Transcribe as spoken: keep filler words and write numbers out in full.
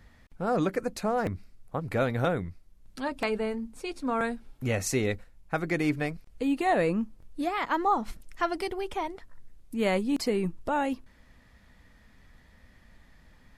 Oh, look at the time. I'm going home. OK then. See you tomorrow. Yeah, see you. Have a good evening. Are you going? Yeah, I'm off. Have a good weekend. Yeah, you too. Bye.